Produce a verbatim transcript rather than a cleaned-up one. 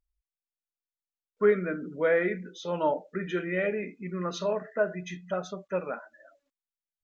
Quinn e Wade sono prigionieri in una sorta di città sotterranea.